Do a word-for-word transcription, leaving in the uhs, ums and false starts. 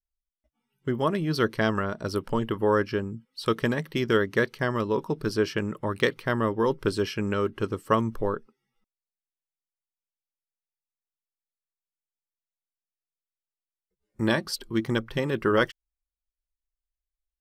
We want to use our camera as a point of origin, so connect either a getCamera local position or getCamera world position node to the from port. Next, we can obtain a direction